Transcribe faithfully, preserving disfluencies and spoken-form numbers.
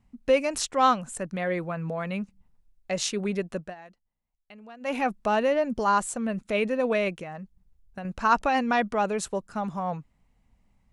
"Big and strong," said Mary one morning, as she weeded the bed. "And when they have budded and blossomed and faded away again, then Papa and my brothers will come home."